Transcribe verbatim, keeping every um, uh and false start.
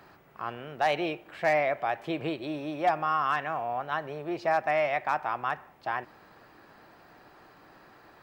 അന്തരീക്ഷേ പഥിഭിരീയമാനോ ന നിവിശതേ കഥമച്ചൻ